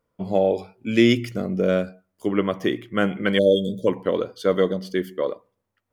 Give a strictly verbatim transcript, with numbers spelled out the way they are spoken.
har liknande problematik. Men, men jag har ingen koll på det, så jag vågar inte stifta på det.